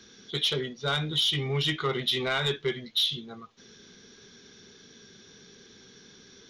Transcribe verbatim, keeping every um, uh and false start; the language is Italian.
specializzandosi in musica originale per il cinema.